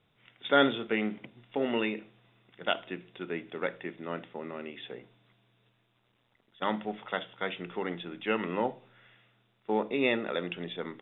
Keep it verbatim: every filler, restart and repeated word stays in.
standards have been formally adapted to the Directive ninety-four nine E C. Example for classification according to the German law for E N eleven twenty-seven